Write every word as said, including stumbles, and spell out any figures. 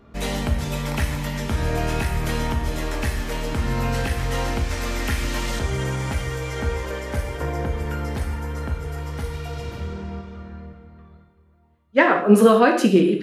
Ja, unsere heutige